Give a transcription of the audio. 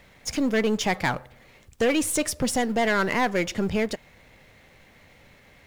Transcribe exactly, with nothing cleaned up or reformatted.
It's converting checkout, thirty-six percent better on average compared to